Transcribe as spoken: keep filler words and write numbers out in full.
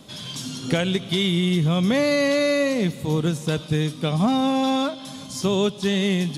कल की हमें फुर्सत कहाँ सोचें